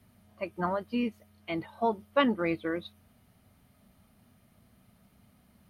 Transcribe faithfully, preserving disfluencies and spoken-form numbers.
technologies and hold fundraisers.